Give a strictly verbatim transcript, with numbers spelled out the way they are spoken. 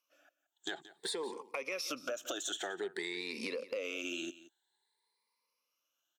Yeah. So I guess the best place to start would be, you know, a